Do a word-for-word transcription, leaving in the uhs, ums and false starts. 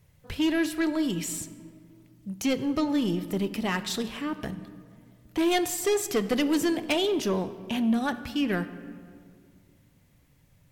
Peter's release didn't believe that it could actually happen. They insisted that it was an angel and not Peter.